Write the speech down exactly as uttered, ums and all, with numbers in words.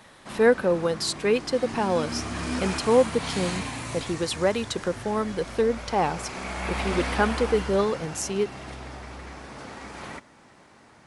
Ferko went straight to the palace and told the king that he was ready to perform the third task if he would come to the hill and see it